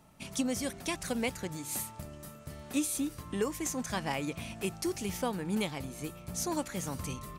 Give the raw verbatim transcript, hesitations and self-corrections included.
qui mesure quatre mètres dix. Ici, l'eau fait son travail et toutes les formes minéralisées sont représentées.